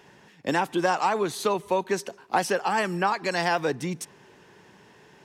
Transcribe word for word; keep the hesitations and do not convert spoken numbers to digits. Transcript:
And after that, I was so focused, I said, I am not going to have a detailed